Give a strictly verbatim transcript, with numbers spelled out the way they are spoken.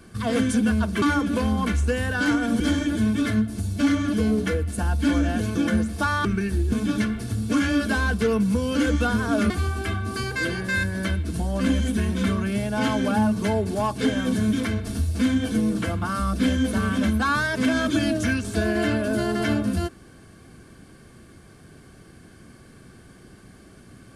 Allt avantserad. Lovets här på resten familj. Without the moon above. In the morning, Signorina will go walking. Through the mountains and I come into sail.